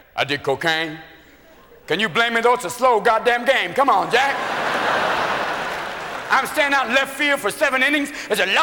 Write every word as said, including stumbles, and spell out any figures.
I did cocaine. Can you blame me though? It's a slow goddamn game. Come on, Jack. I'm standing out in left field for seven innings. There's a lot